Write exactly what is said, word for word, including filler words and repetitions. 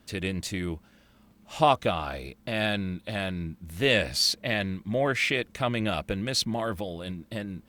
into Hawkeye and and this and more shit coming up and Miss Marvel and and